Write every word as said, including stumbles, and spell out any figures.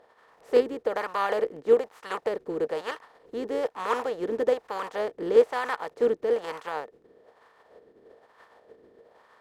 செய்தி தொடர்பாளர் ஜூடித் ஸ்லூட்டர் கூறுகையில், இது முன்பு இருந்ததை போன்ற லேசான அச்சுறுத்தல் என்றார்.